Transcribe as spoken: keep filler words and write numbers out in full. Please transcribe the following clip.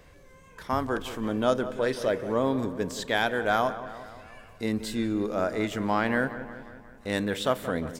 converts from another place like Rome who've been scattered out into uh, Asia Minor, and they're suffering.